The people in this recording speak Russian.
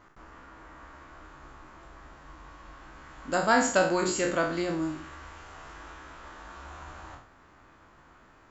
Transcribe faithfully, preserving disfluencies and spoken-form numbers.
давай с тобой все проблемы